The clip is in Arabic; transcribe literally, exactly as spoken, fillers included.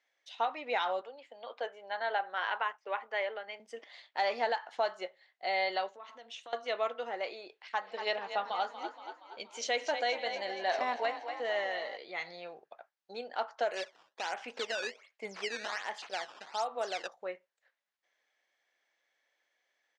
صحابي بيعوضوني في النقطة دي، ان انا لما ابعت لواحدة يلا ننزل الاقيها لا فاضية. آه لو في واحدة مش فاضية برضو هلاقي حد غيرها. فاهمة قصدي؟ انتي شايفة طيب ان الاخوات آه يعني مين اكتر تعرفي كده ايه تنزلي مع اسرع، الصحاب ولا الاخوات؟